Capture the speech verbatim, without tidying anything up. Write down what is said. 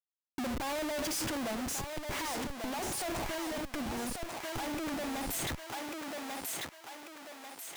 The biology students have lots of homework to do until the next, until the next, until the next.